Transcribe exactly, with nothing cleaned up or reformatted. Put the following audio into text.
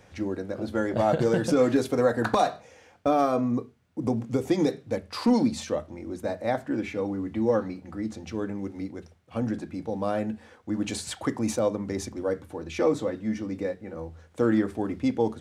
Jordan. That was very popular. So just for the record. But um, the the thing that, that truly struck me was that after the show, we would do our meet and greets, and Jordan would meet with hundreds of people. Mine, we would just quickly sell them basically right before the show. So I'd usually get, you know, thirty or forty people, because